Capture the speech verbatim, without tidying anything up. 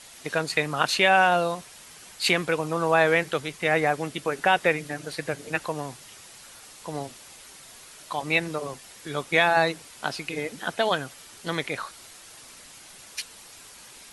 te canse demasiado. Siempre cuando uno va a eventos, viste, hay algún tipo de catering, entonces terminas como, como comiendo lo que hay. Así que hasta bueno, no me quejo.